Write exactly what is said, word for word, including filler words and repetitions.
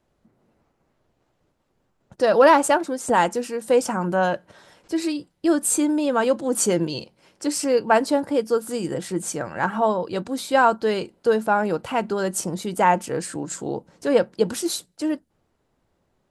对，我俩相处起来就是非常的，就是又亲密嘛，又不亲密，就是完全可以做自己的事情，然后也不需要对对方有太多的情绪价值的输出，就也也不是需就是